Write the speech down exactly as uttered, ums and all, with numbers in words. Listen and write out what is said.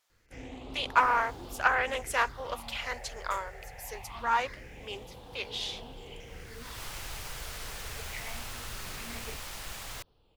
The arms are an example of canting arms, since ripe means fish.